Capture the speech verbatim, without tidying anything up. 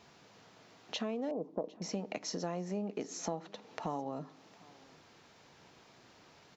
China is practicing exercising its soft power.